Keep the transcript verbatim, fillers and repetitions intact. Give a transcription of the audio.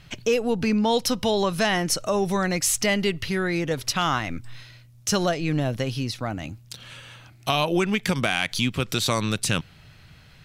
It will be multiple events over an extended period of time to let you know that he's running. Uh, when we come back, you put this on the temp.